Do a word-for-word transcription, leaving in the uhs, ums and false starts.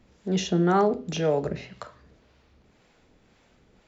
нешенал джеографик